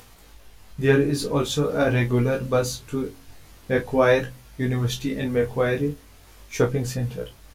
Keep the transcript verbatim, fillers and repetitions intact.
There is also a regular bus to Macquarie University and Macquarie Shopping Centre.